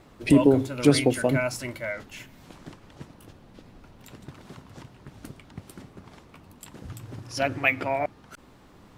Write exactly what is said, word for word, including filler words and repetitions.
people Welcome to the just for fun. Casting couch. Suck my cock.